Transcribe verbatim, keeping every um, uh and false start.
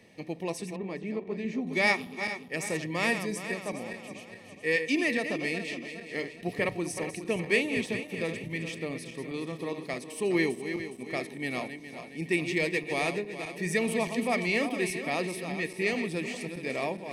A população de Brumadinho vai poder julgar essas mais de duzentas e setenta mortes. É, imediatamente, é, porque era a posição que também o Ministério Público de primeira instância, o procurador natural do caso, que sou eu, no caso criminal, entendia adequada, fizemos o arquivamento desse caso, já submetemos à Justiça Federal.